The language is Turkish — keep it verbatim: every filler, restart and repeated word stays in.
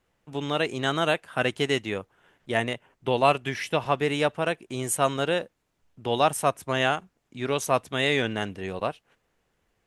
bunlara inanarak hareket ediyor. Yani dolar düştü haberi yaparak insanları dolar satmaya, euro satmaya yönlendiriyorlar.